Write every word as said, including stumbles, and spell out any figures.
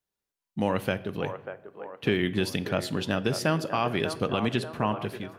more effectively to existing customers. Now, this sounds obvious, but let me just prompt a few.